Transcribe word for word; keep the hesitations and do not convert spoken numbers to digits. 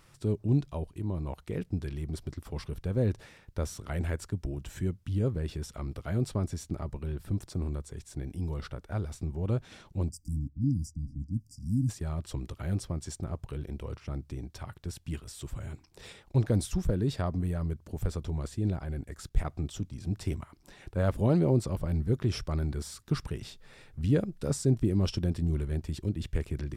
und auch immer noch geltende Lebensmittelvorschrift der Welt, das Reinheitsgebot für Bier, welches am dreiundzwanzigsten April fünfzehnhundertsechzehn in Ingolstadt erlassen wurde und die Bundesregierung gibt, jedes Jahr zum dreiundzwanzigsten April in Deutschland den Tag des Bieres zu feiern. Und ganz zufällig haben wir ja mit Professor Thomas Jehnle einen Experten zu diesem Thema. Daher freuen wir uns auf ein wirklich spannendes Gespräch. Wir, das sind wie immer Studentin Jule Wentich und ich, Per Kittel.